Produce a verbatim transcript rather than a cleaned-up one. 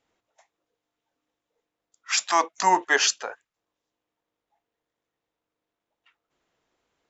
что тупишь то